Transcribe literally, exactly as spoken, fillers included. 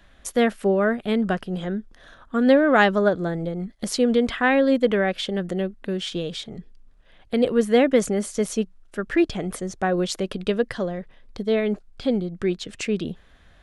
Therefore, and Buckingham, on their arrival at London, assumed entirely the direction of the negotiation, and it was their business to seek for pretenses by which they could give a colour to their intended breach of treaty.